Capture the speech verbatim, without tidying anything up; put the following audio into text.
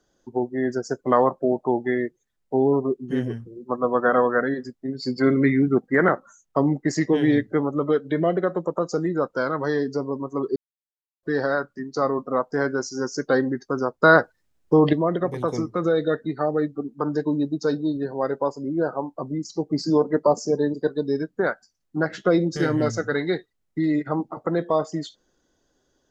हो गए, जैसे फ्लावर पॉट हो गए, और भी हम्म मतलब वगैरह वगैरह, ये जितनी भी चीजें उनमें यूज होती है ना, हम किसी को भी हम्म एक मतलब डिमांड का तो पता चल ही जाता है ना भाई, जब मतलब पे है तीन चार ऑर्डर आते हैं, जैसे जैसे टाइम बीतता जाता है तो डिमांड का पता बिल्कुल। चलता जाएगा कि हाँ भाई बं- बंदे को ये भी चाहिए, ये हमारे पास नहीं है, हम अभी इसको किसी और के पास से अरेंज करके दे देते हैं। नेक्स्ट टाइम से हम्म हम ऐसा हम्म करेंगे कि हम अपने पास ही